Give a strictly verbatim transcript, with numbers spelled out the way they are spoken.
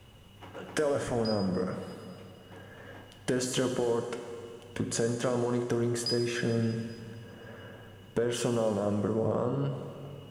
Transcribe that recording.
Telephone number. Test report to Central Monitoring Station. Personal number one.